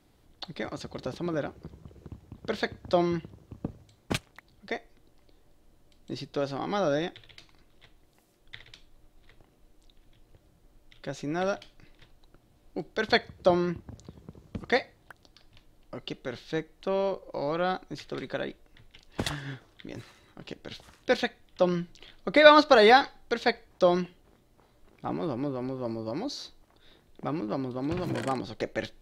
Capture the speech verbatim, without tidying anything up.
Ok, vamos a cortar esta madera. Perfecto. Ok. Necesito esa mamada de... Casi nada. Uh, perfecto. Ok. Ok, perfecto. Ahora necesito brincar ahí. Bien. Ok, perf perfecto. Ok, vamos para allá. Perfecto. Vamos, vamos, vamos, vamos, vamos. Vamos, vamos, vamos, vamos, vamos. Ok, per